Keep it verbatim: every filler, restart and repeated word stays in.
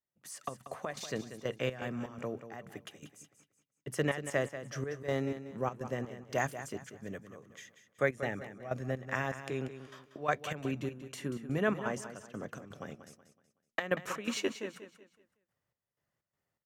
of questions that A I model advocates. It's an ad set driven rather than a deficit driven approach. For example, rather than asking, what can we do to minimize customer complaints? An appreciative